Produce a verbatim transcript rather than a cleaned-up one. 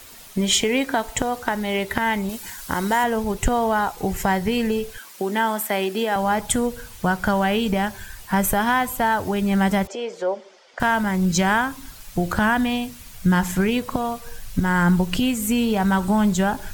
Ni shirika kutoka Marekani ambalo hutoa ufadhili unaosaidia watu wa kawaida, hasa hasa wenye matatizo kama njaa, ukame, mafuriko, maambukizi ya magonjwa